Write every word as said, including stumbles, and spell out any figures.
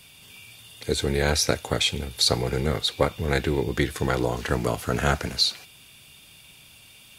Is when you ask that question of someone who knows, what, when I do, what will be for my long-term welfare and happiness?